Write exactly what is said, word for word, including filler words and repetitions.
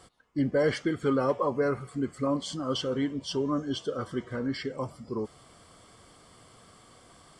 Ein Beispiel für laubabwerfende Pflanzen aus ariden Zonen ist der afrikanische Affenbrot.